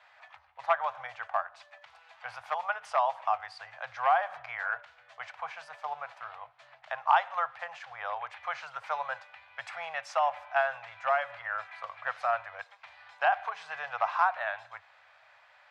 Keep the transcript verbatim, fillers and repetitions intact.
We'll talk about the major parts. There's the filament itself, obviously, a drive gear, which pushes the filament through, an idler pinch wheel, which pushes the filament between itself and the drive gear, so it grips onto it. That pushes it into the hot end, which